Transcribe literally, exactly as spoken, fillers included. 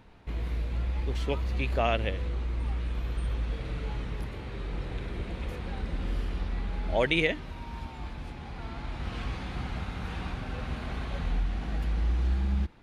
उस वक्त की कार है, ऑडी है।